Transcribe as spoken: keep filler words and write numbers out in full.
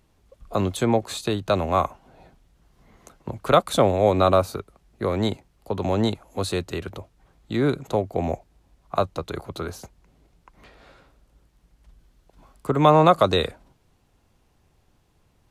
あの注目していたのが、クラクションを鳴らすように子供に教えているという投稿もあったということです。車の中で